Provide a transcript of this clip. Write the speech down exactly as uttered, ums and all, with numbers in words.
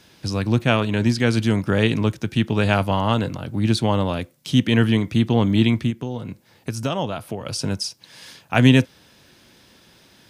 Because like, look how, you know, these guys are doing great, and look at the people they have on, and like, we just want to like keep interviewing people and meeting people, and it's done all that for us. And it's, I mean, it,